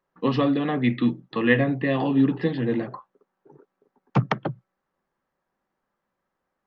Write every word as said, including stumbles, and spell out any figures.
Oso alde onak ditu, toleranteago bihurtzen zarelako.